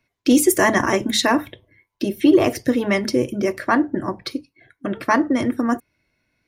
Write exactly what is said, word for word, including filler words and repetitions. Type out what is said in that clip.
Dies ist eine Eigenschaft, die viele Experimente in der Quantenoptik und Quanteninformatik